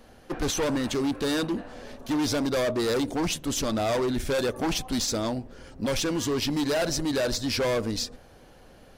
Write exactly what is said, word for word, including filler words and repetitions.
Pessoalmente, eu entendo que o exame da O A B é inconstitucional, ele fere a Constituição. Nós temos hoje milhares e milhares de jovens